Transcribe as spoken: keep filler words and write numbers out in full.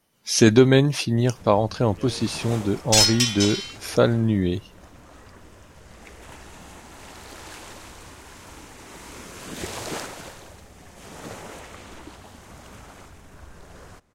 Ces domaines finirent par entrer en possession de Henri de Falnuée.